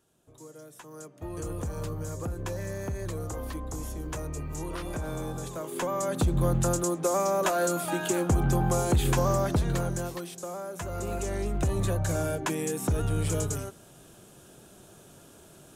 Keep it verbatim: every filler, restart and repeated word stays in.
Coração é puro, eu quero minha bandeira, eu não fico em cima do muro. É, nós tá forte, contando dólar, eu fiquei muito mais forte com a minha gostosa. Ninguém entende a cabeça de um jovem.